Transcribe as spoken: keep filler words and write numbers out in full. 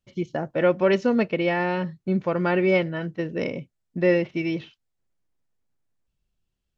indecisa, pero por eso me quería informar bien antes de, de decidir.